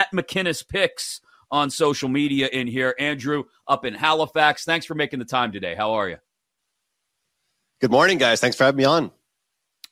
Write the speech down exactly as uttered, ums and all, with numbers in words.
at McKinnis Picks on social media in here. Andrew up in Halifax, thanks for making the time today. How are you? Good morning, guys. Thanks for having me on.